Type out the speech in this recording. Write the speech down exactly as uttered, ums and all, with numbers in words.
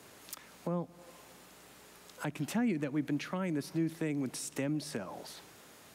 Well, I can tell you that we've been trying this new thing with stem cells.